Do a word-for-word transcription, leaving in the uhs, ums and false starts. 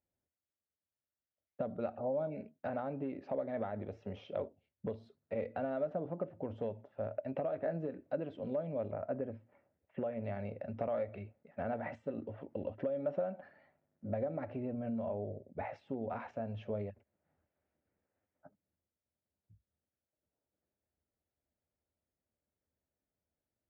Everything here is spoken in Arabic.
طب لا، هو انا أنا عندي صحاب اجانب عادي بس مش قوي. بص إيه، انا مثلا بفكر في كورسات، فانت رايك انزل ادرس اونلاين ولا ادرس اوفلاين؟ يعني انت رايك ايه؟ يعني انا بحس الأوف- الاوفلاين مثلا بجمع كتير منه او بحسه احسن شويه.